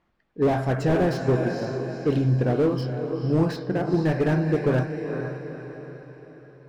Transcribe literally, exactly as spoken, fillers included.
La fachada es gótica, el intradós muestra una gran decoración.